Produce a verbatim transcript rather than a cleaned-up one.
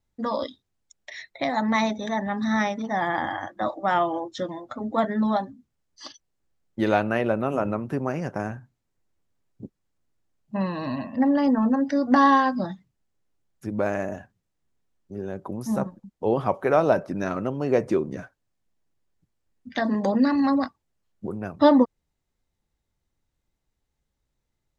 đội. Thế là may, thế là năm hai, thế là đậu vào trường không quân luôn. Vậy là nay là nó là năm thứ mấy hả ta? Ừ, năm nay nó năm thứ ba rồi. Thứ ba. Vậy là cũng sắp. Ừ, Ủa học cái đó là chừng nào nó mới ra trường nhỉ? tầm bốn năm không ạ? Bốn năm. Hơn bốn.